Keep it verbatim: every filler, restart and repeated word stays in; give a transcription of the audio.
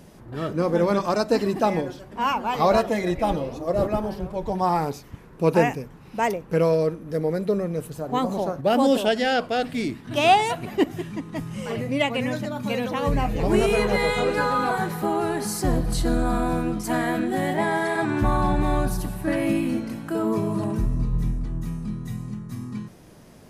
No, no, pero bueno, ahora te gritamos. Ah, vale. Ahora te gritamos, ahora hablamos un poco más potente. Ahora, vale. Pero de momento no es necesario. Juanjo, vamos, a... vamos allá, Paqui. ¿Qué? Mira, que nos, que nos haga una foto. Vamos a hacer una foto.